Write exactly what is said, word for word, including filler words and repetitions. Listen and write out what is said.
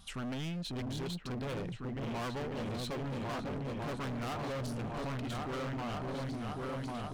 remains exist today. Marble and the southern continent, covering not less than twenty square miles.